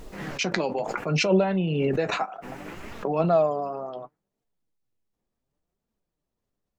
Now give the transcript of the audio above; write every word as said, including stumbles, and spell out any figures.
بشكل او باخر، فان شاء الله يعني ده يتحقق. وانا